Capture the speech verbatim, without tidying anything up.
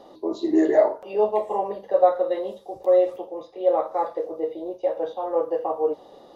consilieriau. Eu vă promit că dacă veniți cu proiectul cum scrie la carte cu definiția persoanelor defavorizate,